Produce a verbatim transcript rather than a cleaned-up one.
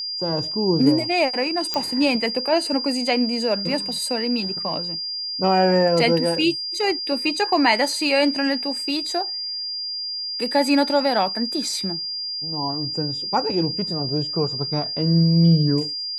Cioè, Non è scusa. vero, io non sposto niente, le tue cose sono così già in disordine, io sposto solo le mie di cose. No, è vero, Cioè il tuo perché... ufficio, il tuo ufficio com'è? Adesso io entro nel tuo ufficio, che casino troverò? Tantissimo. No, non c'è nessuno. A parte che l'ufficio è un altro discorso, perché è il mio.